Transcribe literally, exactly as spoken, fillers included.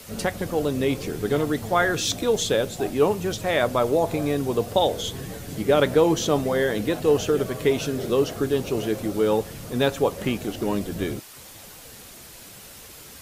technical in nature. They're going to require skill sets that you don't just have by walking in with a pulse. You got to go somewhere and get those certifications, those credentials, if you will, and that's what Peak is going to do.